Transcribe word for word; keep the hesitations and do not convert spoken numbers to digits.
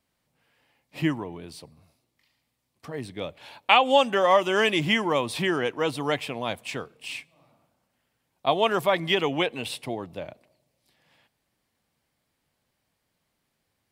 Heroism. Praise God. I wonder, are there any heroes here at Resurrection Life Church? I wonder if I can get a witness toward that.